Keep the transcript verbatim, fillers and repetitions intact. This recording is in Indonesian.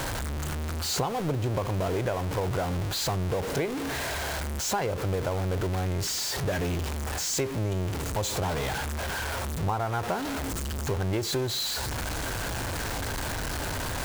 Selamat berjumpa kembali dalam program Sound Doctrine. Saya Pendeta Wanda Dumais dari Sydney, Australia. Maranatha, Tuhan Yesus